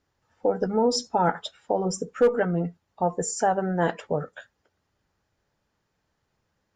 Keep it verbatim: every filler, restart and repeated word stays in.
For the most part, follows the programming of the Seven Network.